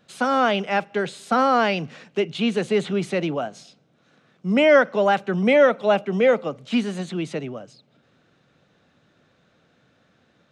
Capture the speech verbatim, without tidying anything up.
sign after sign that Jesus is who he said he was. Miracle after miracle after miracle, Jesus is who he said he was.